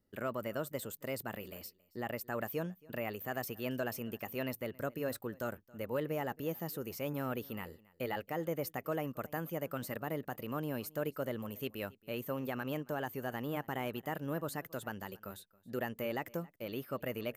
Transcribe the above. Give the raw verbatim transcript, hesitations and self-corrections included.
robo de dos de sus tres barriles. La restauración, realizada siguiendo las indicaciones del propio escultor, devuelve a la pieza su diseño original. El alcalde destacó la importancia de conservar el patrimonio histórico del municipio e hizo un llamamiento a la ciudadanía para evitar nuevos actos vandálicos. Durante el acto, el hijo predilecto